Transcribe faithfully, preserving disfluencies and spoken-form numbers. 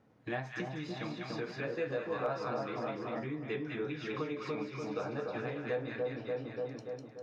L'institution se flattait d'avoir rassemblé l'une des plus riches collections d'histoire naturelle d'Amérique.